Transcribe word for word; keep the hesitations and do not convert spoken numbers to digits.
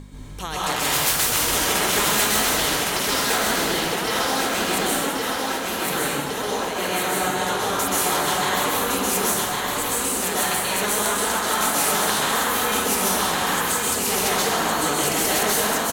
Podcast.